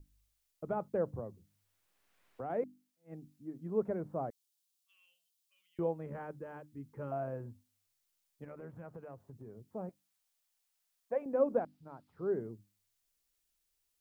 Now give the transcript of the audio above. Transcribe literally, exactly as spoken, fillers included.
about their program, right? And you, you look at it, it's like, you only had that because, you know, there's nothing else to do. It's like, they know that's not true.